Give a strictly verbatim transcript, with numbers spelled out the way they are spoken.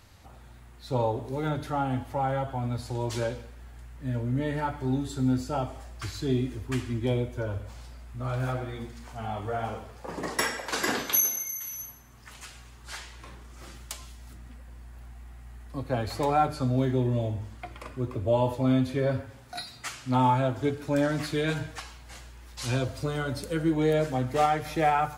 So we're going to try and fry up on this a little bit, and we may have to loosen this up to see if we can get it to not have any uh, rattle. Okay, still had some wiggle room with the ball flange here. Now I have good clearance here. I have clearance everywhere. My drive shaft